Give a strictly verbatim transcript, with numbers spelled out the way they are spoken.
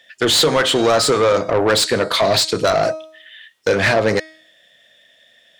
there's so much less of a, a risk and a cost to that than having